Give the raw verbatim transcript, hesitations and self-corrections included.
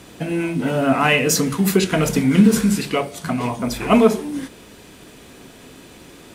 Ein äh, I S M zwei Fisch kann das Ding mindestens, ich glaube, es kann auch noch ganz viel anderes.